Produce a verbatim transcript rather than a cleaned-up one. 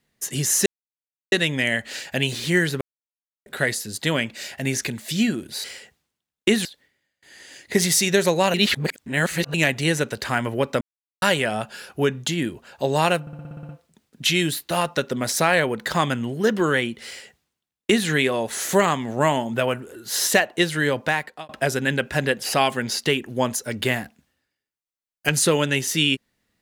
he's sitting there and he hears about what Christ is doing, and he's confused. Is because you see, there's a lot of nerfing ideas at the time of what the Messiah would do. A lot of Jews thought that the Messiah would come and liberate Israel from Rome, that would set Israel back up as an independent sovereign state once again. And so when they see